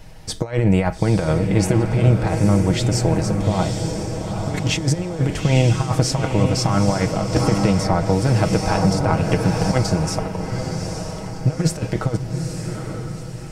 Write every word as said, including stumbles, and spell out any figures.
Displayed in the app window is the repeating pattern on which the sort is applied. We can choose anywhere between half a cycle of a sine wave up to fifteen cycles and have the pattern start at different points in the cycle. Notice that because